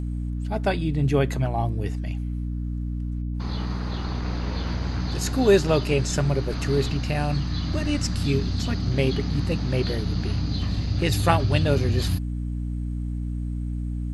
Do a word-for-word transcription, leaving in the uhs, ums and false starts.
So I thought you'd enjoy coming along with me. The school is located in somewhat of a touristy town, but it's cute. It's like Mayberry. You think Mayberry would be. His front windows are just